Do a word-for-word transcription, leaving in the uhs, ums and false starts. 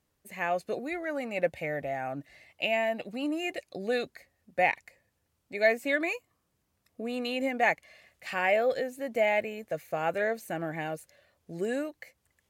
house, but we really need a pare down, and we need Luke back. You guys hear me? We need him back. Kyle is the daddy, the father of Summerhouse. Luke